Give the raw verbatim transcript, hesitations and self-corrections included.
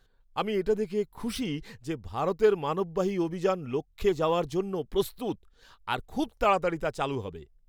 আমি এটা দেখে খুশি যে ভারতের মানববাহী অভিযান লক্ষ্যে যাওয়ার জন্য প্রস্তুত আর খুব তাড়াতাড়ি তা চালু হবে।